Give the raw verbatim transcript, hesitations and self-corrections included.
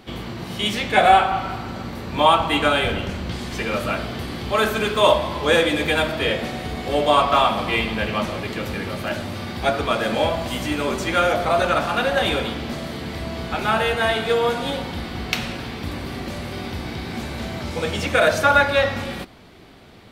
肘から回っていかないようにしてください。これすると親指抜けなくてオーバーターンの原因になりますので気をつけてください。あくまでも肘の内側が体から離れないように離れないようにこの肘から下だけ